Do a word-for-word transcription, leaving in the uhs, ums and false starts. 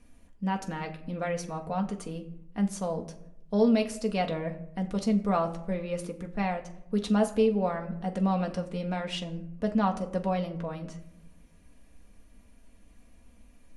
nutmeg in very small quantity, and salt, all mixed together and put in broth previously prepared, which must be warm at the moment of the immersion, but not at the boiling point.